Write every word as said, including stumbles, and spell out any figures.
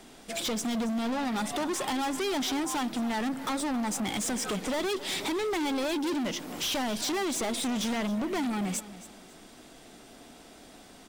küçəsinə dönməli olan avtobus ərazidə yaşayan sakinlərin az olmasına əsas gətirərək həmin məhəlləyə girmir. Şikayətçilər isə sürücülərin bu bəhanəsi